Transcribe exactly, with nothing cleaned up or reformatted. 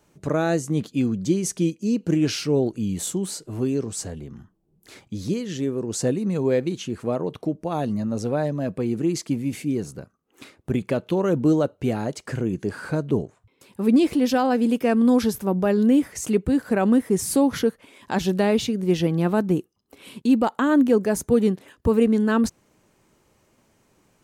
праздник иудейский, и пришел Иисус в Иерусалим. Есть же в Иерусалиме у овечьих ворот купальня, называемая по-еврейски Вифезда, при которой было пять крытых ходов. В них лежало великое множество больных, слепых, хромых и ссохших, ожидающих движения воды. Ибо ангел Господень по временам